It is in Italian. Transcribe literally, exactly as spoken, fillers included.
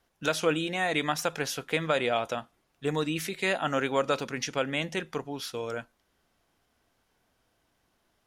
La sua linea è rimasta pressoché invariata; le modifiche hanno riguardato principalmente il propulsore.